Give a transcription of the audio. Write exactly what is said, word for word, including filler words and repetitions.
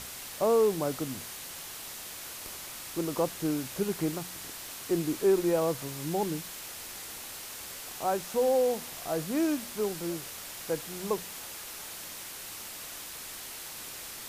Oh my goodness. When I got to Turkana in the early hours of the morning, I saw a huge building that looked